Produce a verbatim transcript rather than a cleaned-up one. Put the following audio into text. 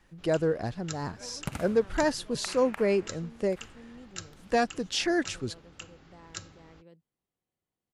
together at a mass. And the press was so great and thick that the church was